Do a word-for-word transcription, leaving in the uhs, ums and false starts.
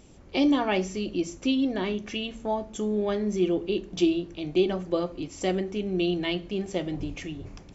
N R I C is T nine three four two one zero eight J and date of birth is seventeen May nineteen seventy three.